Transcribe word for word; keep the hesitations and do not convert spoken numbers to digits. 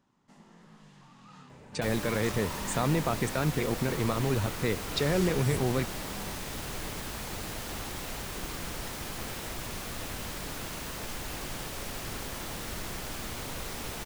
चहल कर रहे थे। सामने पाकिस्तान के ओपनर इमामुल हक थे। चहल ने उन्हें ओवर